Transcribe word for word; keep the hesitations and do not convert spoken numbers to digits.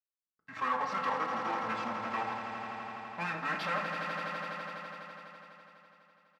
Ti fai la passeggiata e poi torni subito. Tu invece?